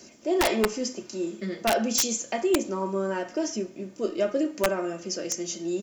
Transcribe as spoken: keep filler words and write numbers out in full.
then like it will feel sticky but which is I think it's normal lah because you you put you're putting product on your face [what] essentially